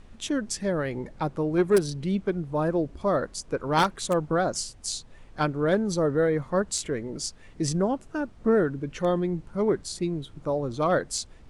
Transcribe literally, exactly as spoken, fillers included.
Feature tearing at the liver's deep and vital parts that racks our breasts and rends our very heartstrings is not that bird the charming poet sings with all his arts,